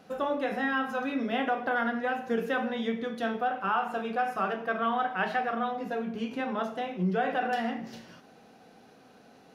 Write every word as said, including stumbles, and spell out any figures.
दोस्तों कैसे हैं आप सभी। मैं डॉक्टर आनंद व्यास फिर से अपने यूट्यूब चैनल पर आप सभी का स्वागत कर रहा हूं और आशा कर रहा हूं कि सभी ठीक है, मस्त हैं, एंजॉय कर रहे हैं।